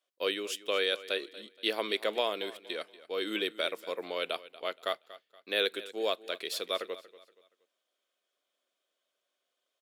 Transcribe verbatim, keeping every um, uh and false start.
on just toi, että ihan mikä vaan yhtiö voi yliperformoida vaikka neljäkymmentä vuottakin. Se tarkoittaa